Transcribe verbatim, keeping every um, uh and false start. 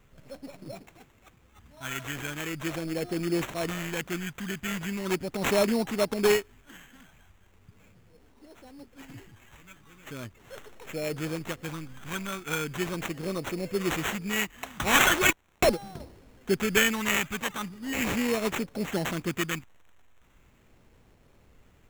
Allez Jason, allez Jason, il a connu l'Australie, il a connu tous les pays du monde et pourtant c'est à Lyon qui va tomber. C'est vrai. C'est Jason qui représente Grenoble, euh, Jason c'est Grenoble, c'est Montpellier, c'est Sydney. Oh, ça joue. Côté Ben, on est peut-être un léger excès de confiance, hein, côté Ben.